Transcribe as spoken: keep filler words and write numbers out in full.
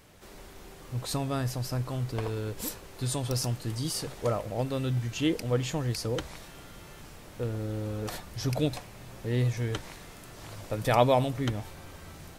Donc cent vingt et cent cinquante, euh, deux cent soixante-dix. Voilà, on rentre dans notre budget. On va lui changer ça. Euh, je compte. Et je... Pas me faire avoir non plus. Hein.